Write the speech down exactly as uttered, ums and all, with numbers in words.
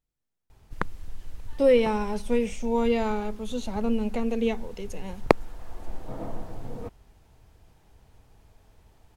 对呀，所以说呀，不是啥都能干得了的，咱。